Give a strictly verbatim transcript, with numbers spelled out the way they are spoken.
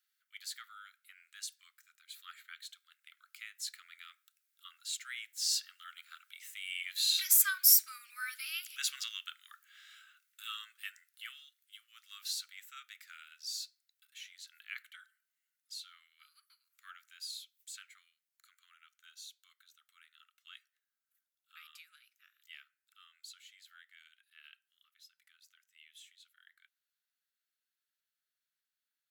We discover in this book that there's flashbacks to when they were kids coming up on the streets and learning how to be thieves. This sounds swoon-worthy. This one's a little bit more. Um, and you'll, you would love Sabitha because she's an actor. So uh, part of this central component of this book is they're putting on a play. Um, I do like that. Yeah. Um, so she's very good at, well, obviously because they're thieves, she's a very good